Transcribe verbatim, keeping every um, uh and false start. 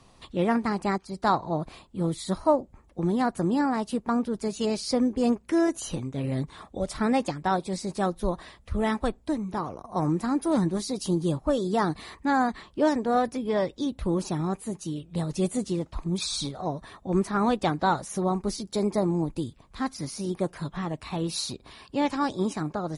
也让大家知道哦，有时候我们要怎么样来去帮助这些身边搁浅的人。我常在讲到就是叫做突然会顿到了哦，我们常常做很多事情也会一样，那有很多这个意图想要自己了结自己的同时哦，我们常常会讲到死亡不是真正目的，它只是一个可怕的开始，因为它会影响到的